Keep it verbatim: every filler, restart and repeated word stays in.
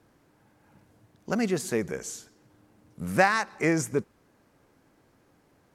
Let me just say this. That is the